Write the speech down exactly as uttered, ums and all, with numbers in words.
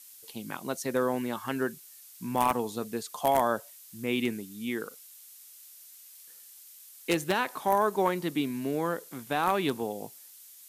came out. And let's say there are only one hundred models of this car made in the year. Is that car going to be more valuable